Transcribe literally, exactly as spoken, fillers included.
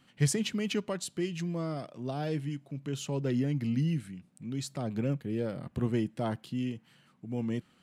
Recentemente eu participei de uma live com o pessoal da Young Live no Instagram. Queria aproveitar aqui o momento